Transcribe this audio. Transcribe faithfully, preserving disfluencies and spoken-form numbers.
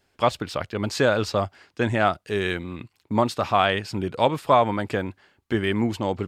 brætspilsagtigt, og man ser altså den her øh, Monster High sådan lidt oppefra, hvor man kan bevæge musen over på